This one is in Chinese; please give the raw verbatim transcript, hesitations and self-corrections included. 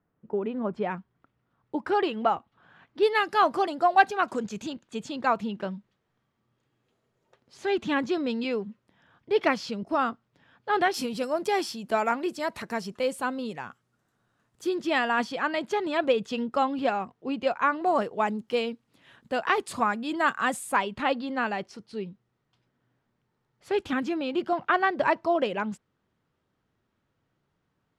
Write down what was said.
五零互食，有可能无？囡仔敢有可能讲我即马困一天一天到天光？所以听众朋友，你甲想看，咱有当想想讲，这是大人，你真头壳是底啥物啦？真正啦是安尼，遮尔啊袂成功哟，为着翁某的冤家，着爱带囡仔啊晒胎囡仔来出水。所以听众朋友，你讲啊，咱着爱鼓励人。